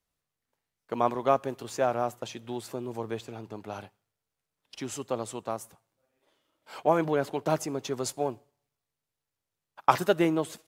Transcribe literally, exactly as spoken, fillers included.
Că m-am rugat pentru seara asta și Duhul Sfânt nu vorbește la întâmplare. Știu o sută la sută asta. Oameni buni, ascultați-mă ce vă spun. Atât de